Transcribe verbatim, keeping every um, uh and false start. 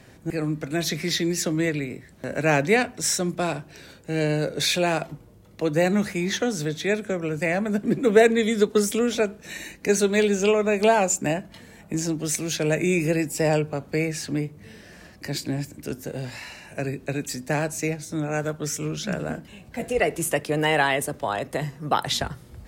Ker pri naši hiši niso imeli radija, sem pa uh, šla pod eno hišo zvečer, ko je bila tema, da mi noben ni videl poslušati, ker so imeli zelo na glas, ne? In sem poslušala igrice ali pa pesmi, kakšne tudi uh, re, recitacije sem rada poslušala. Katera je tista, ki jo najraje zapojete, vaša?